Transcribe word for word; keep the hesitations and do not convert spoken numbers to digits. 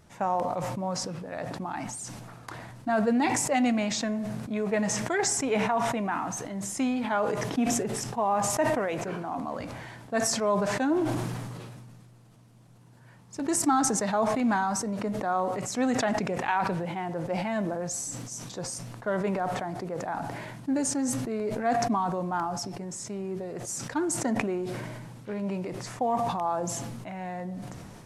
fell off most of the rat mice. Now the next animation, you're going to first see a healthy mouse and see how it keeps its paws separated normally. Let's roll the film. So this mouse is a healthy mouse, and you can tell it's really trying to get out of the hand of the handlers. It's just curving up, trying to get out. And this is the rat model mouse. You can see that it's constantly bringing its forepaws and